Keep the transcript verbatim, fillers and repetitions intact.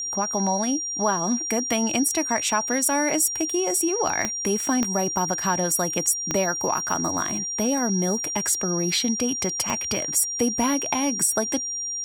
Guacamole? Well, good thing Instacart shoppers are as picky as you are. They find ripe avocados like it's their guac on the line. They are milk expiration date detectives. They bag eggs like the